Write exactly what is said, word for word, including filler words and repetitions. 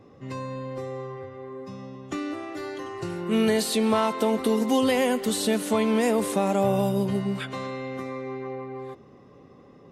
Nesse mar tão turbulento, cê foi meu farol.